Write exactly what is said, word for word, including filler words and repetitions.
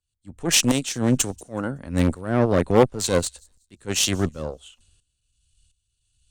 You push nature into a corner and then growl like all possessed because she rebels.